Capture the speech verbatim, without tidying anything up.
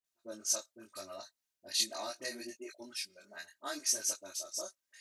Ben sattığım kanala. Yani şimdi A T V'de diye konuşmuyorum yani. Hangisine satarsan sat.